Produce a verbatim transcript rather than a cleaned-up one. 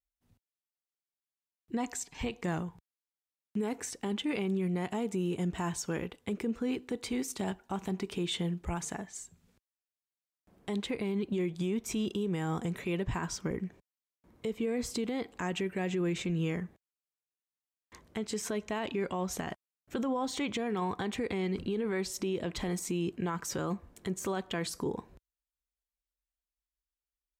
Next, hit Go. Next, enter in your NetID and password and complete the two-step authentication process. Enter in your U T email and create a password. If you're a student, add your graduation year. And just like that, you're all set. For the Wall Street Journal, enter in University of Tennessee, Knoxville, and select our school.